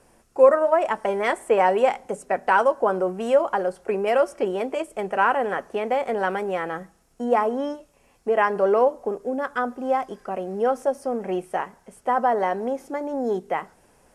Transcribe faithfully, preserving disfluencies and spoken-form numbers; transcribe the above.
Corduroy apenas se había despertado cuando vio a los primeros clientes entrar en la tienda en la mañana, y ahí, mirándolo con una amplia y cariñosa sonrisa, estaba la misma niñita,